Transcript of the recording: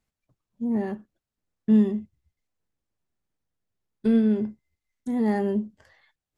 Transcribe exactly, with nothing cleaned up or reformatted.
Yeah. Ừ. Ừ. Nên là